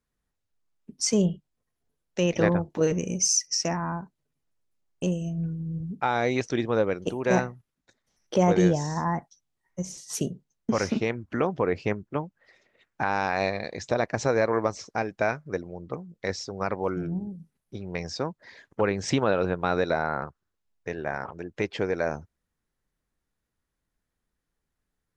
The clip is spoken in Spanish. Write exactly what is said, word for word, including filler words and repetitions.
Sí, Claro. pero puedes, o sea, em, Ahí es turismo de ¿qué, qué ha- aventura. qué Puedes, haría? Es- Sí, por ejemplo, por ejemplo, ah, está la casa de árbol más alta del mundo. Es un árbol Mm, inmenso, por encima de los demás de la, de la, del techo de la,